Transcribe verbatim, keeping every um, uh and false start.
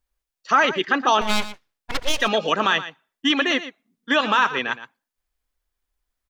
ใช่ผิดขั้นตอนไงพี่จะโมโหทำไมพี่ไม่ได้เรื่องมากเลยนะ